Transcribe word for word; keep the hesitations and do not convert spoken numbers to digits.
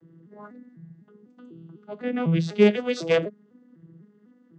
Okay, now we skip it, we skip it.